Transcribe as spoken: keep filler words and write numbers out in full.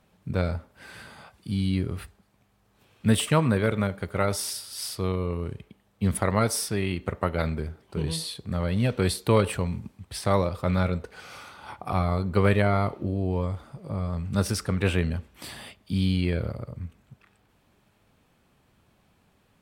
Да. И начнем, наверное, как раз с информации и пропаганды, то mm-hmm. есть на войне, то есть то, о чем писала Ханна Аренд, а, говоря о а, нацистском режиме. И